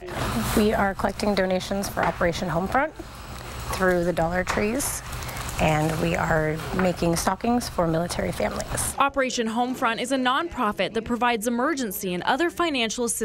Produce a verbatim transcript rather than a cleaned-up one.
We are collecting donations for Operation Homefront through the Dollar Trees, and we are making stockings for military families. Operation Homefront is a nonprofit that provides emergency and other financial assistance